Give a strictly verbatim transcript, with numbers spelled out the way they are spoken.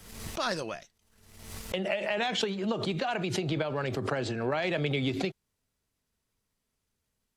by the way. And, and actually, look, you got to be thinking about running for president, right? I mean, you think.